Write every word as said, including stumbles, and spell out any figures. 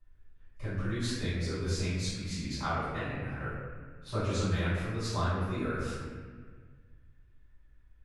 can produce things of the same species out of any matter, such as a man from the slime of the earth.